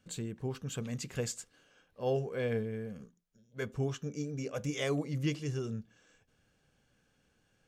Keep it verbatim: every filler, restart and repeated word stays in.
til påsken som antikrist, og øh, hvad påsken egentlig, og det er jo i virkeligheden